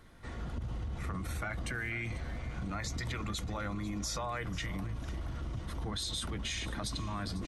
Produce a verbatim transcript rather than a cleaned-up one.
from factory. A nice digital display on the inside, which you can, of course, switch, customize, and